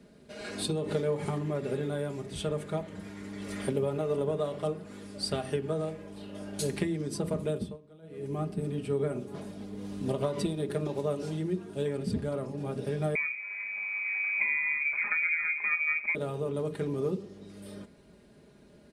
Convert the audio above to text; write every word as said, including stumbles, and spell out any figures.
sidoo kale waxaan mahad celinayaa marti sharafka xildhibaanada labada aqal saaxiibada ee ka yimid safar dheer soo galay ee maanta inay joogaan marqaati inay ka noqdaan u yimid ayagana si gaar ah u mahad celinayaa laba kelmadood